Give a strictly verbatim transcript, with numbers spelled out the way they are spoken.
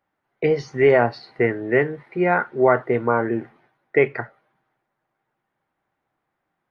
Es de ascendencia guatemalteca.